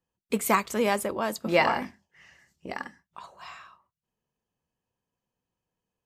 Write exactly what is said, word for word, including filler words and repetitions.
exactly as it was before. Yeah. Yeah. Oh, wow.